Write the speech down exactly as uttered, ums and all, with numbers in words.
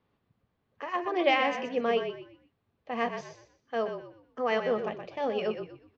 I I wanted to ask if you might perhaps oh, oh, I don't know if I can tell you.